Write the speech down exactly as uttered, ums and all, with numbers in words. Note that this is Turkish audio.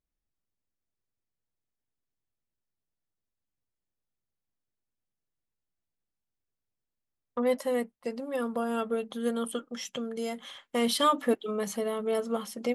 Evet, evet, dedim ya bayağı böyle düzen oturtmuştum diye. E, şey yapıyordum mesela, biraz bahsedeyim.